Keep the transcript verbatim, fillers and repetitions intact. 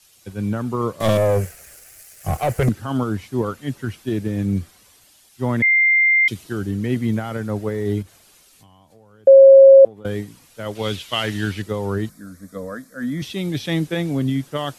the number of uh, up-and-comers who are interested in joining security, maybe not in a way uh, or they, that was five years ago or eight years ago. Are, are you seeing the same thing when you talk